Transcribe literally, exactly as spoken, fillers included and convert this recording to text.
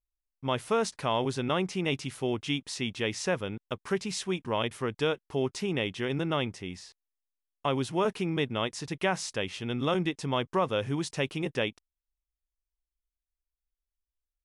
My first car was a nineteen eighty-four Jeep C J seven, a pretty sweet ride for a dirt-poor teenager in the nineties. I was working midnights at a gas station and loaned it to my brother who was taking a date.